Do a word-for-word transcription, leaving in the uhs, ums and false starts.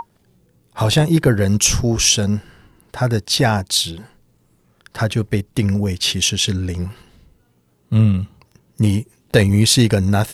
好像一个人出生，他的价值他就被定位其实是零。嗯，你等于是一个 nothing，